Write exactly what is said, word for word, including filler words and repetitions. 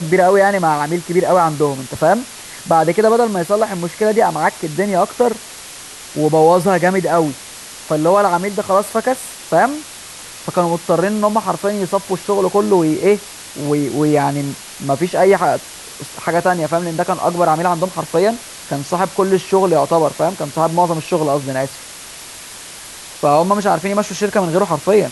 كبيره قوي يعني مع عميل كبير قوي عندهم، انت فاهم. بعد كده بدل ما يصلح المشكله دي قام عك الدنيا اكتر وبوظها جامد قوي، فاللي هو العميل ده خلاص فكس، فاهم. فكانوا مضطرين ان هم حرفيا يصفوا الشغل كله وايه ويعني مفيش اي حاجه حاجه ثانيه، فاهم، لان ده كان اكبر عميل عندهم حرفيا، كان صاحب كل الشغل يعتبر، فاهم، كان صاحب معظم الشغل قصدي، انا اسف. فهم مش عارفين يمشوا الشركه من غيره حرفيا.